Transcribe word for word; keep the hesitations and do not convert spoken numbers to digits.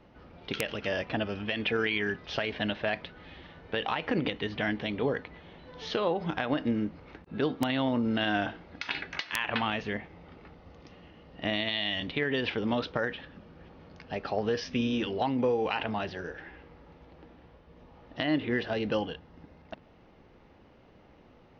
to get like a kind of a venturi or siphon effect. But I couldn't get this darn thing to work. So I went and built my own uh, atomizer. And here it is for the most part. I call this the Longbow Atomizer. And here's how you build it.